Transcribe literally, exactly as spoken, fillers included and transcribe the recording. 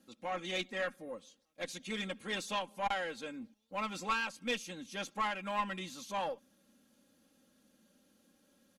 as part of the eighth Air Force, executing the pre-assault fires in one of his last missions just prior to Normandy's assault.